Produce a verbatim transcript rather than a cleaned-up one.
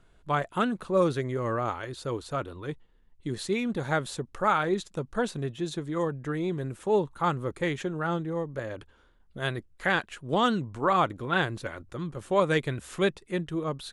By unclosing your eyes so suddenly, you seem to have surprised the personages of your dream in full convocation round your bed, and catch one broad glance at them before they can flit into obscurity.